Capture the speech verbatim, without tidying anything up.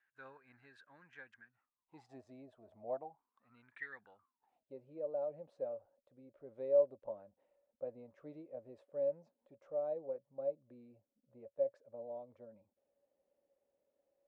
Though in his own judgment his disease was mortal and incurable, yet he allowed himself to be prevailed upon by the entreaty of his friends to try what might be the effects of a long journey.